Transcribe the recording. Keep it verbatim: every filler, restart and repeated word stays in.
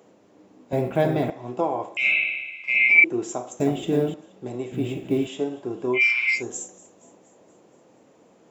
and climate on top of to substantial magnification to those uses.